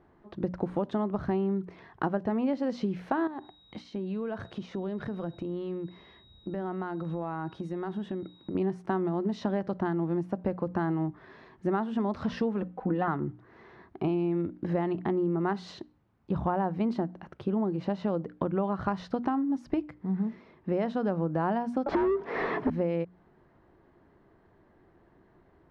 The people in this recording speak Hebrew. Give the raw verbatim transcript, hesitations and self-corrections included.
בתקופות שונות בחיים, אבל תמיד יש איזו שאיפה שיהיו לך כישורים חברתיים ברמה גבוהה, כי זה משהו שמן הסתם מאוד משרת אותנו ומספק אותנו. זה משהו שמאוד חשוב לכולם. ואני אני ממש יכולה להבין שאת את כאילו מרגישה שעוד עוד לא רכשת אותם מספיק, mm-hmm. ויש עוד עבודה לעשות שם, ו...